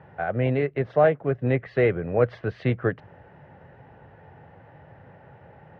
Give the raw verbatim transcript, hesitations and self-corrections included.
I mean, it, it's like with Nick Saban. What's the secret?